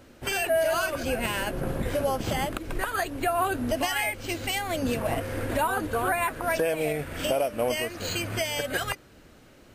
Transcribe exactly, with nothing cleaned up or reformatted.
How many dogs you have, the wolf said. Not like dogs. The better two failing you with. Dog crap right Sammy, there. Shut up, no one's listening. She said, no one